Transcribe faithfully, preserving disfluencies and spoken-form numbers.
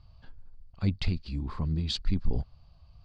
I'd take you from these people.